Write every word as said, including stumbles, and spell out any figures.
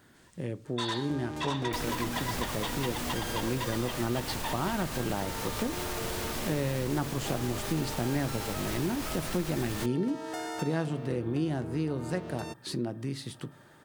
Ε, που είναι ακόμα η στρατηγική της δεκαετίας του εβδομήντα, ενώ έχουν αλλάξει πάρα πολλά έκτοτε, ε, να προσαρμοστεί στα νέα δεδομένα, και αυτό για να γίνει χρειάζονται μία, δύο, δέκα συναντήσεις του